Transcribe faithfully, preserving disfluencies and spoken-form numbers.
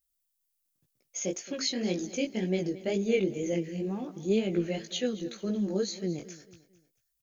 Cette fonctionnalité permet de pallier le désagrément lié à l'ouverture de trop nombreuses fenêtres.